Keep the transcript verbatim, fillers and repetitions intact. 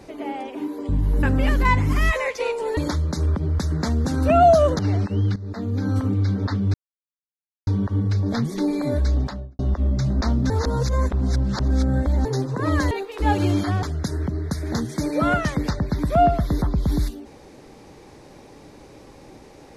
Today, I feel that energy. Woo! One, if you know you love. One, two.